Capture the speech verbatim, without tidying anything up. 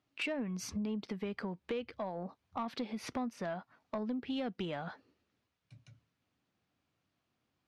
Jones named the vehicle Big Ol after his sponsor, Olympia Beer.